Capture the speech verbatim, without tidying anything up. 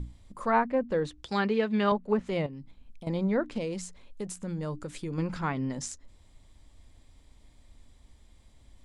Crack it, there's plenty of milk within, and in your case, it's the milk of human kindness.